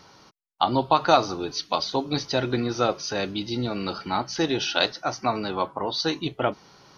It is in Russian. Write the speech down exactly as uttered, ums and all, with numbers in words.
Оно показывает способность Организации Объединенных Наций решать основные вопросы и проблемы.